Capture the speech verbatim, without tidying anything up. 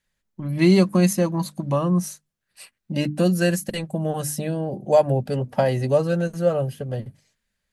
Vi, eu conheci alguns cubanos e todos eles têm em comum assim o, o amor pelo país, igual os venezuelanos também.